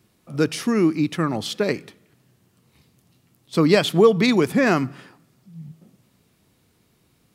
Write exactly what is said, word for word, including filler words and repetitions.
the true eternal state. So yes, we'll be with him,